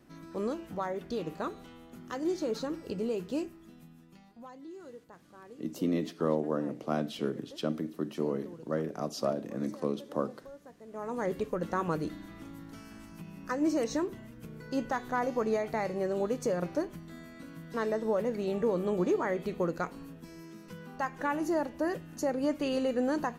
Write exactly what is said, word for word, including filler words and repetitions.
ഒന്ന് വഴറ്റിയെടുക്കാം. അതിനുശേഷം ഇതിലേക്ക് A teenage girl wearing a plaid shirt is jumping for joy right outside an enclosed park. സെക്കൻഡോളം വഴറ്റി കൊടുത്താൽ മതി. അതിനുശേഷം ഈ തക്കാളി പൊടിയായിട്ട് അരിഞ്ഞതും കൂടി ചേർത്ത് നല്ലതുപോലെ വീണ്ടും ഒന്നും കൂടി വഴറ്റി കൊടുക്കാം. തക്കാളി ചേർത്ത് ചെറിയ തീയിലിരുന്ന്